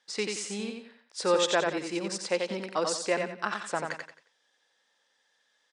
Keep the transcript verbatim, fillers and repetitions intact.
sich sie zur Stabilisierungstechnik aus der Achtsamkeit.